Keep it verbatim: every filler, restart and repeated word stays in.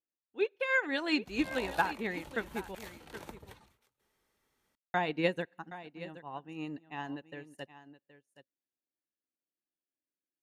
We care really deeply about hearing from people. Our ideas are constantly evolving, and that there's such